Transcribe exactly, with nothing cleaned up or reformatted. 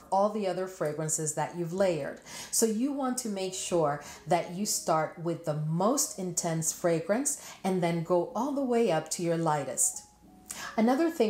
all the other fragrances that you've layered. So you want to make sure that you start with the most intense fragrance and then go all the way up to your lightest. Another thing